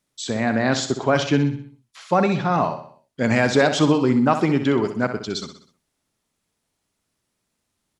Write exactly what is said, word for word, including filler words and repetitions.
Sam asked the question, funny how, and has absolutely nothing to do with nepotism.